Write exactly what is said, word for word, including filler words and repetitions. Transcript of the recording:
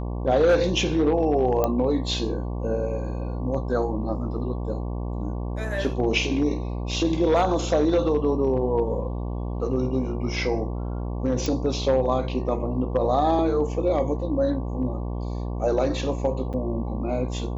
E aí a gente virou a noite é, no hotel, na entrada do hotel. Né? Uhum. Tipo, eu cheguei, cheguei lá na saída do, do, do, do, do, do show. Conheci um pessoal lá que tava indo pra lá, eu falei, ah, vou também, vamos lá. Aí lá a gente tirou foto com, com o Matt,